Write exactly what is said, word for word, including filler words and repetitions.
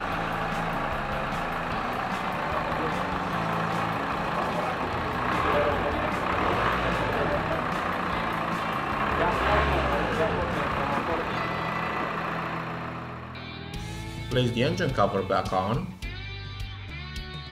Place the engine cover back on.